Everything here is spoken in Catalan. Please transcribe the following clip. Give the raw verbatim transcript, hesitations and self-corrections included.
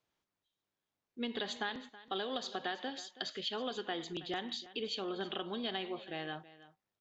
Mentrestant, peleu les patates, esqueixeu-les a talls mitjans i deixeu-les en remull en aigua freda.